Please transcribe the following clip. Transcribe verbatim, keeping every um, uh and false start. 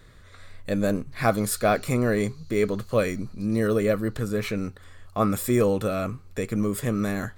And then having Scott Kingery be able to play nearly every position on the field, uh, they could move him there.